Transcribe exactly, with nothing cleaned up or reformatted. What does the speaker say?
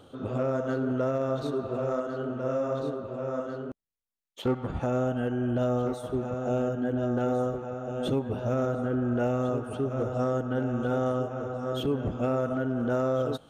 সুবহানাল্লাহ সুবহানাল্লাহ সুবহানাল্লাহ সুবহানাল্লাহ সুবহানাল্লাহ সুবহানাল্লাহ সুবহানাল্লাহ সুবহানাল্লাহ